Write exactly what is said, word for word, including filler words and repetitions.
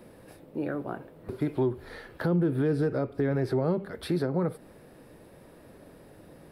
year one. People who come to visit up there and they say, well, geez, I want to